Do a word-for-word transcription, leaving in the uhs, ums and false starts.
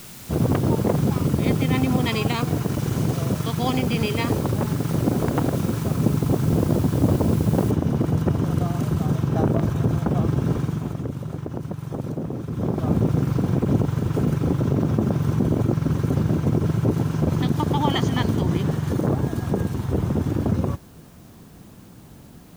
Ayan, tinanim muna nila. Kukunin din nila.